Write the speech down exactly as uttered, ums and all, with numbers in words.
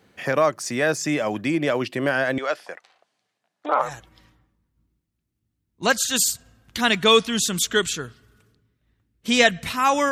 حراك سياسي أو ديني أو اجتماعي أن يؤثر. نعم. Let's just kind of go through some scripture. He had power